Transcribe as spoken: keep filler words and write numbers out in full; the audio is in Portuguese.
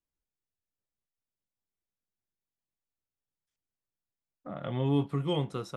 Ah, é uma boa pergunta,